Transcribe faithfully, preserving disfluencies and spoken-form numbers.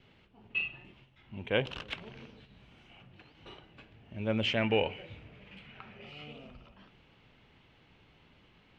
Okay? And then the Chambord.